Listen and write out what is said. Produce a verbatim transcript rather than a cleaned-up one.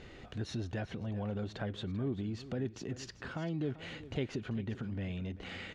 This is definitely one of those types of movies, but it's it's kind of takes it from a different vein. It